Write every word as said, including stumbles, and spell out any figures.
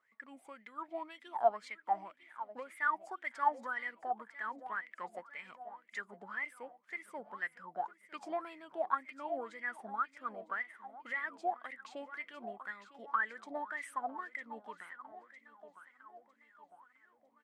बिक्री से दूर रहने की आवश्यकता है। वे सात सौ पचास डॉलर का भुगतान प्राप्त कर सकते हैं, जो बुधवार से फिर से उपलब्ध होगा। पिछले महीने के अंत में योजना समाप्त होने पर राज्य और क्षेत्र के नेताओं की आलोचना का सामना करने के बाद